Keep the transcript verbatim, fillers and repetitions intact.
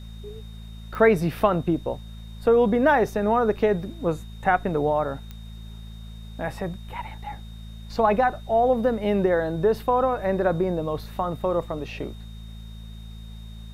crazy fun people. So it will be nice. And one of the kids was tapping the water. And I said, get in there. So I got all of them in there, and this photo ended up being the most fun photo from the shoot.